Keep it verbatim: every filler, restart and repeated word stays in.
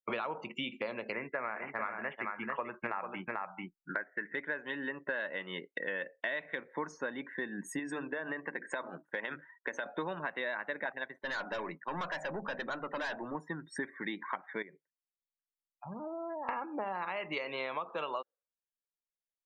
فبيلعبوا بتكتيك فاهم، لكن انت ما احنا ما عندناش تكتيك خالص نلعب بيه نلعب بيه بس الفكره زميل اللي انت يعني اخر فرصه ليك في السيزون ده ان انت تكسبهم فاهم، كسبتهم هت... هترجع تنافس تاني على الدوري، هم كسبوك هتبقى انت طالع بموسم صفري حرفيا. اه يا عم عادي يعني، ما اكتر